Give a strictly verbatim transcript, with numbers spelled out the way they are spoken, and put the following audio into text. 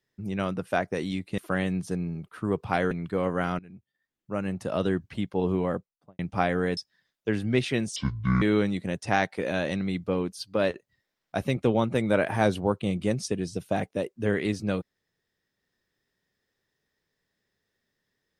You know, the fact that you can friends and crew a pirate and go around and run into other people who are playing pirates. There's missions to do, and you can attack uh, enemy boats. But I think the one thing that it has working against it is the fact that there is no